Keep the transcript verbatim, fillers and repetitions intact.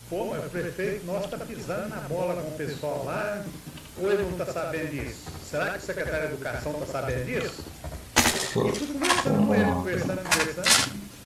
Pô, mas o prefeito nosso está pisando na bola com o pessoal lá, ou ele não está sabendo disso? Será que o secretário de Educação está sabendo disso? E tudo conversando com ele, conversando, conversando.